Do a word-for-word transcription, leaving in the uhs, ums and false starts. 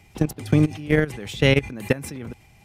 between the ears, their shape, and the density of the